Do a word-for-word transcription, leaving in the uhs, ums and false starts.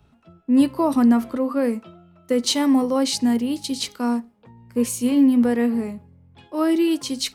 Нікого навкруги, тече молочна річечка, кисільні береги. Ой, річечко,